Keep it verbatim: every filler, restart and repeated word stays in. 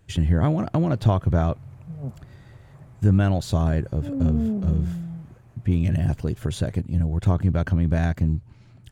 here. I want I want to talk about the mental side of, of of being an athlete for a second. You know, we're talking about coming back and